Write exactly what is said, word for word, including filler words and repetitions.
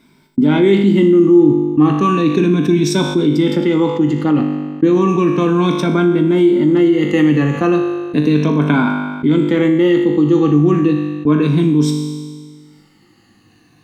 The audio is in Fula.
Njaaweeki hendu ndu ma tolno e kilometre sappo e jeetati e waktuuji kala pewolngol tolno caɓanɗe nayi e nayi e temedere kala ete toɓata yontere nde koko jogode wulde waɗa hendu